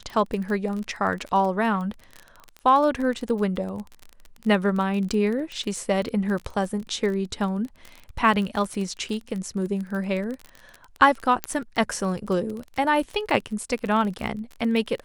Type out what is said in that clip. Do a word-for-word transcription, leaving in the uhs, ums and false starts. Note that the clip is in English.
helping her young charge all round, followed her to the window. "Never mind, dear," she said in her pleasant, cheery tone, patting Elsie's cheek and smoothing her hair. "I've got some excellent glue, and I think I can stick it on again and make it